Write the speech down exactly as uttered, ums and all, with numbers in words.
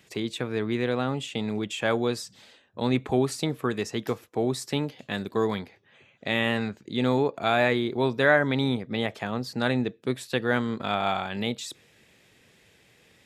page of the Reader Lounge in which I was only posting for the sake of posting and growing. And you know, I well, there are many many accounts, not in the Bookstagram uh, niche